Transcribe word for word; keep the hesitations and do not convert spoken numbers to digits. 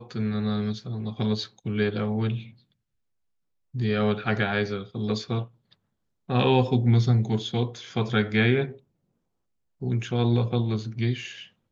إن أنا مثلا أخلص الكلية الأول. دي أول حاجة عايز أخلصها، أو أخد مثلا كورسات الفترة الجاية، وإن شاء الله أخلص الجيش.